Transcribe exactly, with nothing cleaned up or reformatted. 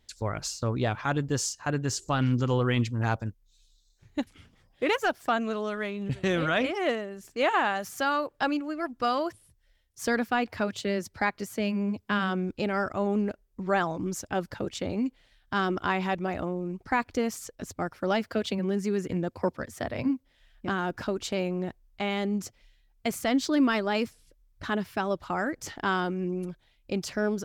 for us. So yeah, how did this how did this fun little arrangement happen? It is a fun little arrangement. Right? It is. Yeah. So I mean, we were both certified coaches practicing um, in our own realms of coaching. Um, I had my own practice, Spark for Life Coaching, and Lindsay was in the corporate setting, yep. uh, coaching. And essentially my life kind of fell apart um, in terms